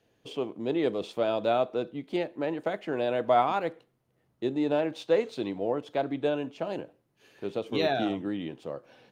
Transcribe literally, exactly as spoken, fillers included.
So many of us found out that you can't manufacture an antibiotic in the United States anymore. It's got to be done in China because that's where yeah. the key ingredients are.